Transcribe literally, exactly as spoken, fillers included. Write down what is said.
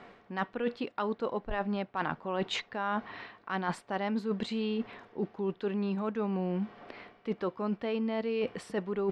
naproti autoopravně pana Kolečka a na Starém Zubří u Kulturního domu. Tyto kontejnery se budou